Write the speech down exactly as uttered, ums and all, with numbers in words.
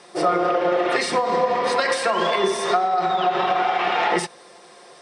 So this one, this next song is. Uh,